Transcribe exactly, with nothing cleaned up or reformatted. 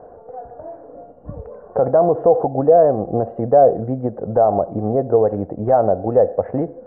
Когда мы с Софой гуляем, навсегда видит дама и мне говорит: Яна, гулять пошли?